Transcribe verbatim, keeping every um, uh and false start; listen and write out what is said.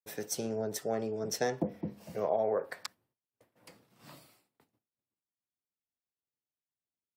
fifteen, one twenty, one ten. It'll all work.